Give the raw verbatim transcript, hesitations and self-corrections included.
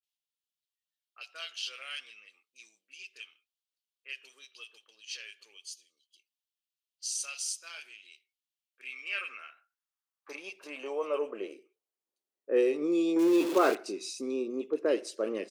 а также раненым и убитым, эту выплату получают родственники, составили примерно три триллиона рублей. Не, не парьтесь, не, не пытайтесь понять.